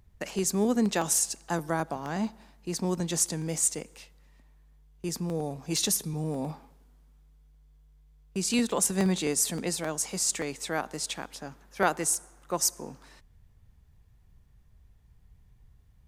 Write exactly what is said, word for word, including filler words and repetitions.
that he's more than just a rabbi, he's more than just a mystic. He's more, he's just more. He's used lots of images from Israel's history throughout this chapter, throughout this gospel.